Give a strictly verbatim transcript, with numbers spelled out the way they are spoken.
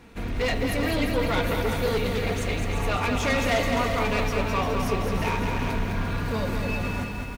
Yeah, it's a really cool product. It's really interesting. So I'm sure that more products will follow suit with that. Cool.